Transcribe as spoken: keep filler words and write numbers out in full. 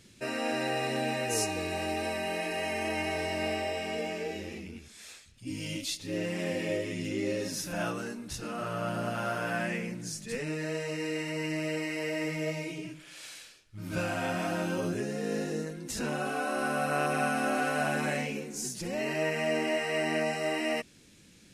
Each day is Valentine's Day. Valentine's Day.